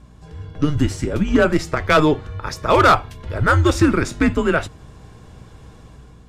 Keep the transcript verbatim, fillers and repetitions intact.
donde se había destacado hasta ahora, ganándose el respeto de las